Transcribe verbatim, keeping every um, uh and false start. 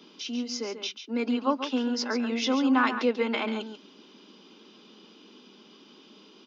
usage, medieval kings are usually not given any